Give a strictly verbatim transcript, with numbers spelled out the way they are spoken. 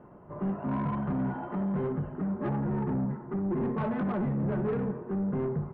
Ipanema, Rio de Janeiro.